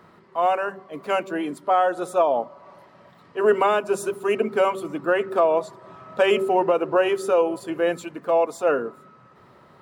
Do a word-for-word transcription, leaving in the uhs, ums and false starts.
honor, and country inspires us all. It reminds us that freedom comes with a great cost, paid for by the brave souls who've answered the call to serve.